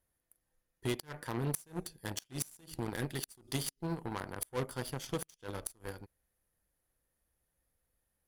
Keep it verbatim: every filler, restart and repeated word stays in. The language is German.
Peter Camenzind entschließt sich, nun endlich zu dichten, um ein erfolgreicher Schriftsteller zu werden.